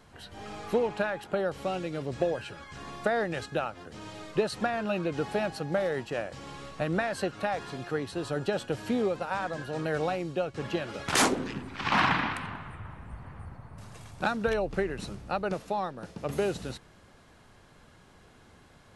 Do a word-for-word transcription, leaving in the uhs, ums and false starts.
full taxpayer funding of abortion, fairness doctrine, dismantling the Defense of Marriage Act, and massive tax increases are just a few of the items on their lame duck agenda. I'm Dale Peterson. I've been a farmer, a business